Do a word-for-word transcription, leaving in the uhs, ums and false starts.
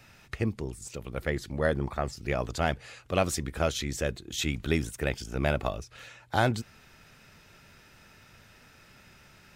pimples and stuff on their face and wearing them constantly all the time. But obviously because she said she believes it's connected to the menopause. And